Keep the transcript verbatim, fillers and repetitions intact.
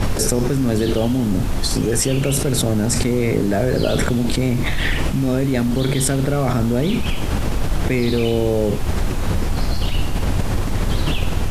Esto pues no es de todo mundo, esto es de ciertas personas que la verdad como que no deberían por qué estar trabajando ahí, pero